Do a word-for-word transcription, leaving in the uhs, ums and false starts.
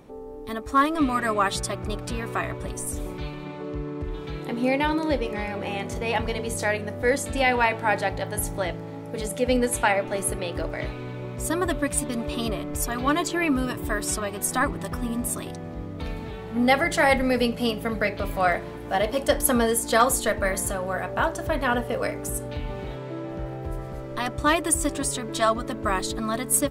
and applying a mortar wash technique to your fireplace. I'm here now in the living room, and today I'm going to be starting the first D I Y project of this flip, which is giving this fireplace a makeover. Some of the bricks have been painted, so I wanted to remove it first so I could start with a clean slate. I've never tried removing paint from brick before, but I picked up some of this gel stripper, so we're about to find out if it works. I applied the Citrus Strip gel with a brush and let it sit